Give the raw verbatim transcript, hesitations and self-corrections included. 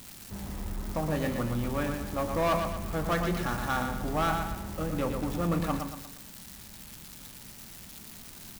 ต้องใจเย็นกว่านี้เว้ยแล้วก็ค่อยๆคิดหาทางกูว่าเออเดี๋ยวกูช่วยมึงทำ